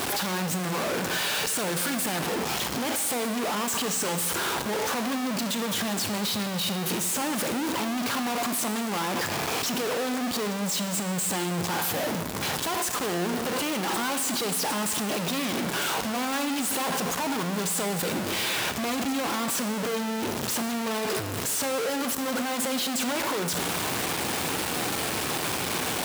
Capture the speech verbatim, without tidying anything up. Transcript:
times in a row. So, for example, let's say you ask yourself what problem the digital transformation initiative is solving, and you come up with something like to get all employees using the same platform. That's cool, but then I suggest asking again, why is that the problem we're solving? Maybe your answer will be something like, so all of the organisation's records